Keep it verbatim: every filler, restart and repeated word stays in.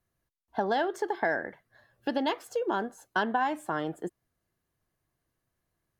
Hello to the herd. For the next two months, Unbiased Science is